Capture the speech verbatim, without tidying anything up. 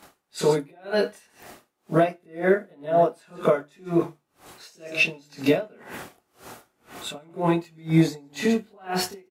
So we've got it right there, and now let's hook our two sections together. So I'm going to be using two plastic